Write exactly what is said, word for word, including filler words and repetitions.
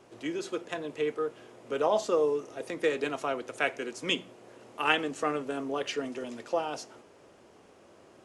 Do this with pen and paper, but also I think they identify with the fact that it's me. I'm in front of them lecturing during the class.